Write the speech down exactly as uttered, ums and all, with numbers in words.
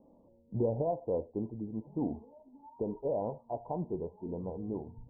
Der Herrscher stimmte diesem zu, denn er erkannte das Dilemma im Nu.